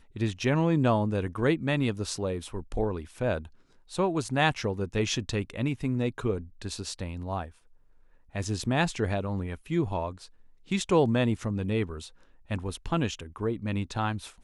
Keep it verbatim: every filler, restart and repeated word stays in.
It is generally known that a great many of the slaves were poorly fed, so it was natural that they should take anything they could to sustain life. As his master had only a few hogs, he stole many from the neighbors and was punished a great many times